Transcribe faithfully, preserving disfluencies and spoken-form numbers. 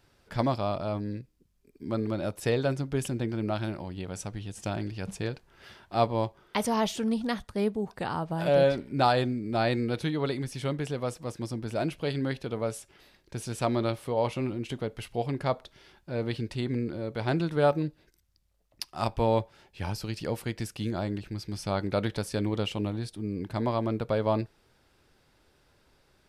Kamera. Ähm, man, man erzählt dann so ein bisschen und denkt dann im Nachhinein, oh je, was habe ich jetzt da eigentlich erzählt? Aber also hast du nicht nach Drehbuch gearbeitet? Äh, nein, nein. Natürlich überlegen wir sich schon ein bisschen, was, was man so ein bisschen ansprechen möchte oder was, das, das haben wir dafür auch schon ein Stück weit besprochen gehabt, äh, welchen Themen äh, behandelt werden. Aber ja, so richtig aufgeregt, es ging eigentlich, muss man sagen. Dadurch, dass ja nur der Journalist und ein Kameramann dabei waren.